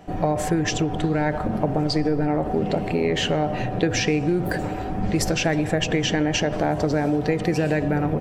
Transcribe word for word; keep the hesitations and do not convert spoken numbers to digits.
A fő struktúrák abban az időben alakultak ki, és a többségük tisztasági festésen esett át az elmúlt évtizedekben, ahol